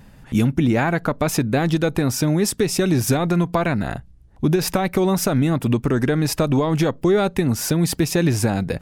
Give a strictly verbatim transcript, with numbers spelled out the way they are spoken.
e ampliar a capacidade da atenção especializada no Paraná. O destaque é o lançamento do Programa Estadual de Apoio à Atenção Especializada,